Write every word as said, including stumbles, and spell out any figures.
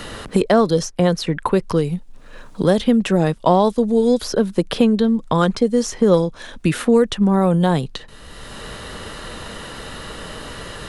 The eldest answered quickly, "Let him drive all the wolves of the kingdom onto this hill before tomorrow night."